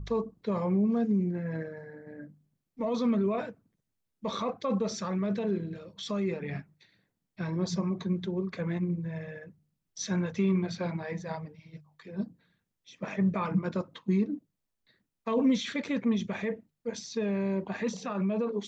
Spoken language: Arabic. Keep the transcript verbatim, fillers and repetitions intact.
بخطط عموما، آه، معظم الوقت بخطط بس على المدى القصير يعني. يعني مثلا ممكن تقول كمان آه، سنتين مثلا عايز أعمل إيه أو كده. مش بحب على المدى الطويل، أو مش فكرة مش بحب، بس آه، بحس على المدى القصير